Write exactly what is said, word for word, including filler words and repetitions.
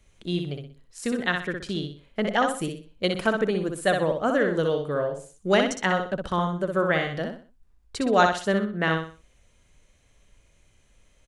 evening, soon after tea, and Elsie, in company with several other little girls, went out upon the veranda to watch them mount